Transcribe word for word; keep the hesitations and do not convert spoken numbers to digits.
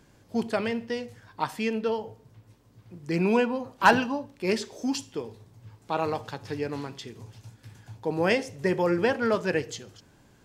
justamente haciendo de nuevo algo que es justo para los castellanos manchegos, como es devolver los derechos.